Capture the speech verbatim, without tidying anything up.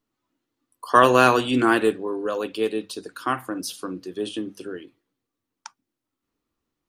Carlisle United were relegated to the Conference from Division Three.